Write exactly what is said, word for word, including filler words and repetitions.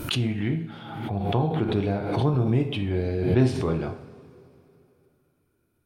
qui eut lieu en temple de la renommée du euh, baseball.